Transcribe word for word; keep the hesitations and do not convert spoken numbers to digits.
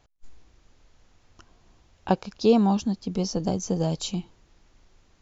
а какие можно тебе задать задачи